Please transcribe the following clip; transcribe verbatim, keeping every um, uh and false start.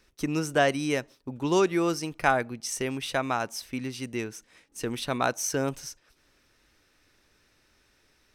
que nos daria o glorioso encargo de sermos chamados filhos de Deus, de sermos chamados santos,